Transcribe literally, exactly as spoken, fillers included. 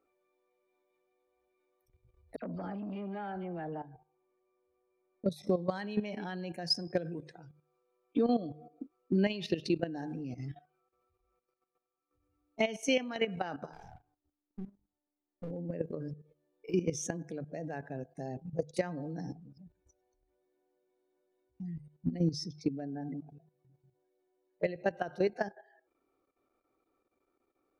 अब वाणी में ना आने वाला, उसको वाणी में आने का संकल्प उठा। क्यों? नई सृष्टि बनानी है। ऐसे हमारे बाबा, वो मेरे को ये संकल्प पैदा करता है, बच्चा होना है, नई सृष्टि बनाने वाला। पहले पता तो था